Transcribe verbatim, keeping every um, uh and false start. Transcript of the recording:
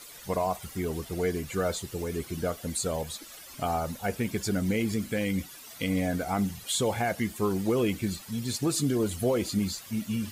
but off the field with the way they dress, with the way they conduct themselves. Um, I think it's an amazing thing, and I'm so happy for Willie because you just listen to his voice, and he's he, he